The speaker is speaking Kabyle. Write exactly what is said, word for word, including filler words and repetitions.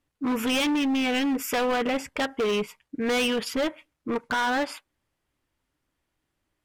Meẓyan imiren nessawal-as Caprice, ma Yusef neqqar-as